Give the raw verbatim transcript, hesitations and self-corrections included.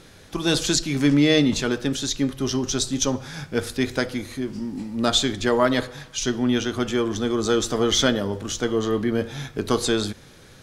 Trudno jest wszystkich wymienić, ale tym wszystkim, którzy uczestniczą w tych takich naszych działaniach, szczególnie jeżeli chodzi o różnego rodzaju stowarzyszenia, oprócz tego, że robimy to, co jest